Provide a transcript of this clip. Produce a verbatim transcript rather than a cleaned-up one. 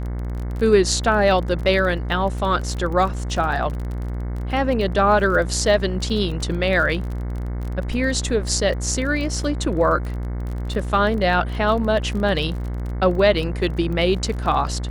who is styled the Baron Alphonse de Rothschild, having a daughter of seventeen to marry, appears to have set seriously to work to find out how much money a wedding could be made to cost.